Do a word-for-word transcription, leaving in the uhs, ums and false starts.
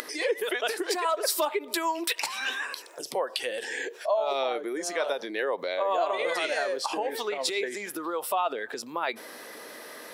This child is fucking doomed. This poor kid. Oh, uh, at least God. he got that De Niro bag. Oh, I don't know how to have a Hopefully Jay-Z's the real father, because my